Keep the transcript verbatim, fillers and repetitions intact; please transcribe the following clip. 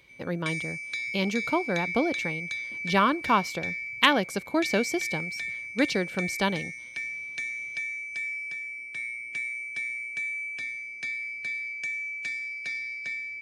Reminder, Andrew Culver at Bullet Train, John Coster, Alex of Corso Systems, Richard from Stunning,